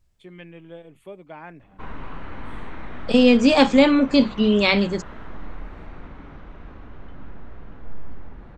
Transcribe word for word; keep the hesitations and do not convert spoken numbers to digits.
من ال- الفرجة عنها. هي دي افلام ممكن يعني